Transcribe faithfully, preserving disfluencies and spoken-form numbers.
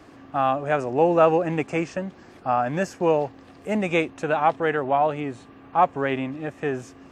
uh, has a low level indication, uh, and this will indicate to the operator while he's operating if his